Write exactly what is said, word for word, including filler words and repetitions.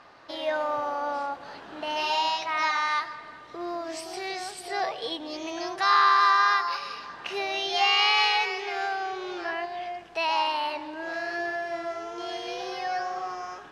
내가 웃을 수 있는 건 그의 눈물 때문이요.